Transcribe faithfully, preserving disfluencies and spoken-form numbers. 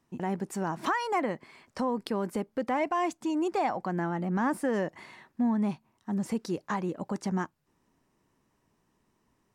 ライブツアーファイナル東京ゼップダイバーシティにて行われます。もうね、あの席ありお子ちゃま